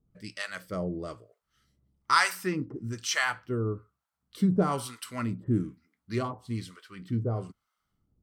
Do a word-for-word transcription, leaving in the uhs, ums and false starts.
the N F L level. I think the chapter two thousand twenty-two, the offseason between two thousand